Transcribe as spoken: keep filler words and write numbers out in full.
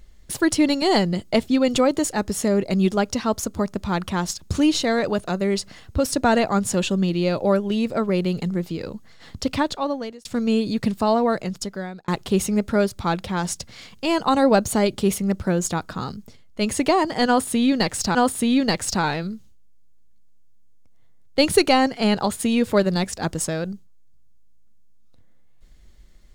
Thanks for tuning in. If you enjoyed this episode and you'd like to help support the podcast, please share it with others, post about it on social media, or leave a rating and review. To catch all the latest from me, you can follow our Instagram at Casing the Pros Podcast and on our website, casing the pros dot com. Thanks again, and I'll see you next time. I'll see you next time. Thanks again, and I'll see you for the next episode.